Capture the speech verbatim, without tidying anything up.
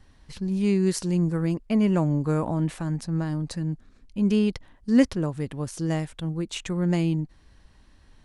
little use lingering any longer on Phantom Mountain. Indeed, little of it was left on which to remain.